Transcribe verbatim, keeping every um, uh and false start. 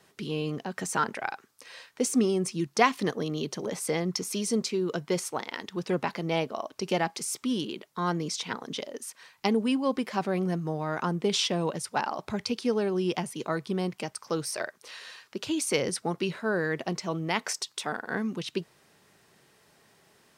being a Cassandra. This means you definitely need to listen to Season two of This Land with Rebecca Nagle to get up to speed on these challenges, and we will be covering them more on this show as well, particularly as the argument gets closer. The cases won't be heard until next term, which begins